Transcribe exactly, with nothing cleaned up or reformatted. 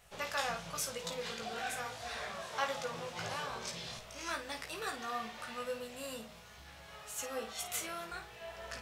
だからこそできることもたくさんあると思うから、今なんか今の雲組にすごい必要な